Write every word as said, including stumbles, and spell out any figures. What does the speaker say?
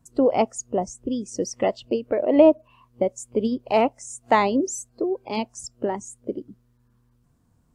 two x plus three. So, scratch paper ulit. That's three x times two x plus three.